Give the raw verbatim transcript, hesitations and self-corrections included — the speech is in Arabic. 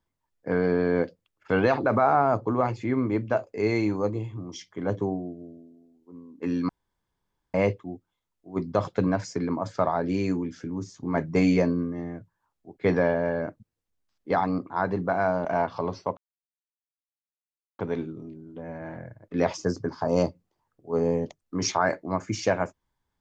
آه، في الرحلة بقى كل واحد فيهم بيبدأ إيه يواجه مشكلاته، حياته، والضغط النفسي اللي مأثر عليه، والفلوس وماديا آه، وكده. يعني عادل بقى آه، خلاص فقد ال- آه، الإحساس بالحياة، ومش ع... ومفيش شغف